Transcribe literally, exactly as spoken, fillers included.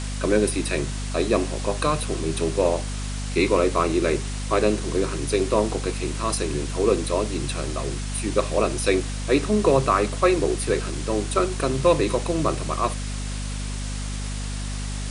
咁樣嘅事情喺任何國家從未做過。幾個禮拜以嚟，拜登同佢嘅行政當局嘅其他成員討論咗延長留駐嘅可能性，喺通過大規模撤離行動將更多美國公民同埋阿